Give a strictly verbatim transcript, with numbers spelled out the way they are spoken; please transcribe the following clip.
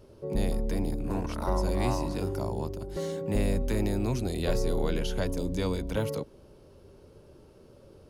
Мне это не нужно, зависеть от кого-то. Мне это не нужно, я всего лишь хотел делать трэп, чтоб